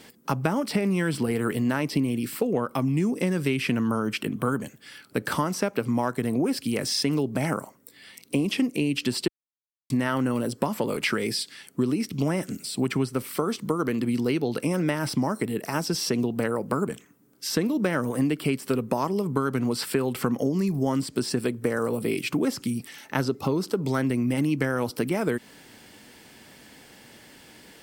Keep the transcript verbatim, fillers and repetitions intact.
About ten years later, in nineteen eighty-four, a new innovation emerged in bourbon, the concept of marketing whiskey as single barrel. Ancient Age Distillery, now known as Buffalo Trace, released Blanton's, which was the first bourbon to be labeled and mass-marketed as a single-barrel bourbon. Single barrel indicates that a bottle of bourbon was filled from only one specific barrel of aged whiskey, as opposed to blending many barrels together